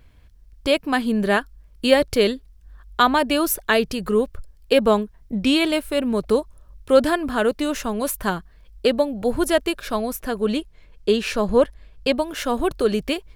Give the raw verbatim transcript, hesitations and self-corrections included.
take Mahindra, Airtel, Amadeus IT group এবং ডিএলএফের মতো প্রধান ভারতীয় সংস্থা এবং বহুজাতিক সংস্থাগুলি এই শহর এবং শহরতলিতে